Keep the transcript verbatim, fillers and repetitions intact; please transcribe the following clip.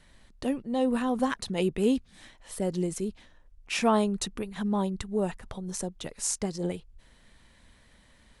"Don't know how that may be," said Lizzie, trying to bring her mind to work upon the subject steadily.